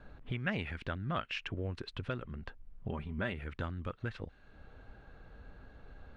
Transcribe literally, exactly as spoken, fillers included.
He may have done much towards its development, or he may have done but little.